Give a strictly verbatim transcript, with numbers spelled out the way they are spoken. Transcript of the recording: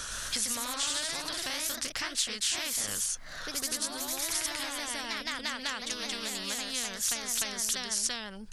His mom lived on the face of the country traces, with the most careless and not, not, not, during many years, to discern.